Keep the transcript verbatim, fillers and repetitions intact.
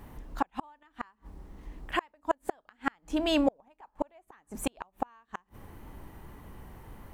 ขอโทษนะคะใครเป็นคนเสิร์ฟอาหารที่มีหมูให้กับผู้โดยสารสิบสี่อัลฟาคะ